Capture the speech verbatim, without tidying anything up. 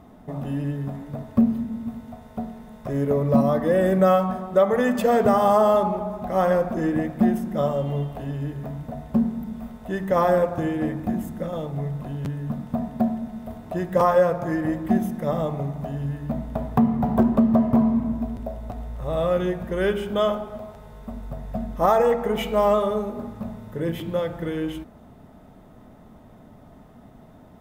तेरो लागे ना दमड़ी छदाम काया तेरे किस काम की कि काया तेरे किस काम की कि काया तेरी किस काम की। हरे कृष्णा हरे कृष्णा कृष्णा कृष्ण